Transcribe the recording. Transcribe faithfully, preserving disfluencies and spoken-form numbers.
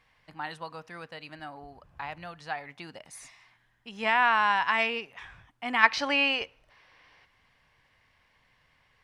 Like, might as well go through with it, even though I have no desire to do this. Yeah, I, and actually,